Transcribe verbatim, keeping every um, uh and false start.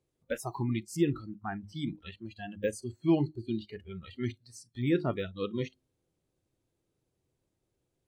besser kommunizieren können mit meinem Team, oder ich möchte eine bessere Führungspersönlichkeit werden, oder ich möchte disziplinierter werden, oder möchte